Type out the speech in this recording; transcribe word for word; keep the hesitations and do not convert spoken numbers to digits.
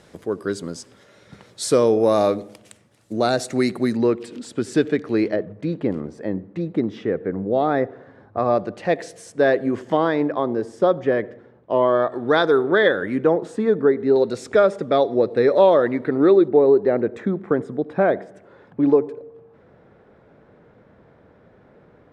before Christmas. So uh, last week we looked specifically at deacons and deaconship and why uh, the texts that you find on this subject are rather rare. You don't see a great deal discussed about what they are, and you can really boil it down to two principal texts. We looked